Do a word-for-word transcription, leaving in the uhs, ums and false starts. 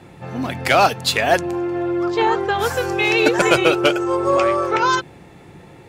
Oh my god, Chad. Chad, that was amazing. Oh my god.